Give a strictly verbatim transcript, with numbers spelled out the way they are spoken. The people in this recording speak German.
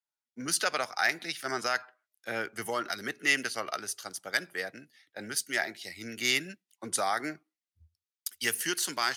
müsste aber doch eigentlich, wenn man sagt, äh, wir wollen alle mitnehmen, das soll alles transparent werden, dann müssten wir eigentlich ja hingehen und sagen, ihr führt zum Beispiel